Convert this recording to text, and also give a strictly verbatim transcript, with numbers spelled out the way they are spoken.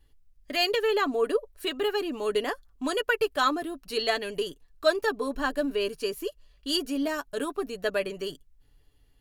రెండువేల మూడు ఫిబ్రవరి మూడున మునుపటి కామరూప్ జిల్లా నుండి కొంత భూభాగం వేరుచేసి ఈ జిల్లా రూపుదిద్దబడింది.